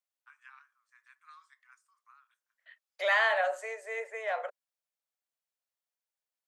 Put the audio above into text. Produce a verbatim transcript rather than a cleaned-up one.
Claro, sí, sí, sí. aparte-